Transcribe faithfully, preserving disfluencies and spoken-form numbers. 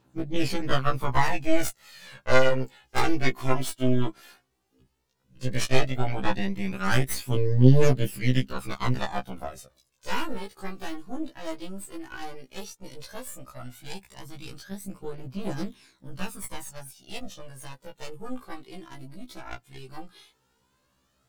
mit mir schön daran vorbeigehst, ähm, dann bekommst du die Bestätigung oder den, den Reiz von mir befriedigt auf eine andere Art und Weise. Damit kommt dein Hund allerdings in einen echten Interessenkonflikt, also die Interessen kollidieren. Und das ist das, was ich eben schon gesagt habe. Dein Hund kommt in eine Güterabwägung.